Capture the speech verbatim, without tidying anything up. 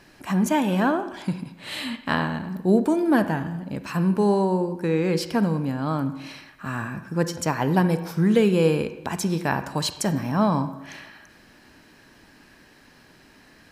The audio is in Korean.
감사해요. 아, 오 분마다 반복을 시켜놓으면 아, 그거 진짜 알람의 굴레에 빠지기가 더 쉽잖아요.